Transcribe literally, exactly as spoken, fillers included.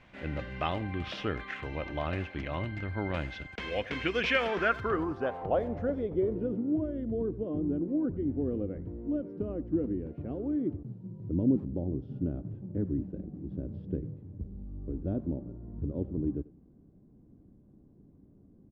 in the boundless search for what lies beyond the horizon. Welcome to the show that proves that playing trivia games is way more fun than working for a living. Let's talk trivia, shall we? The moment the ball is snapped, everything is at stake. For that moment can ultimately define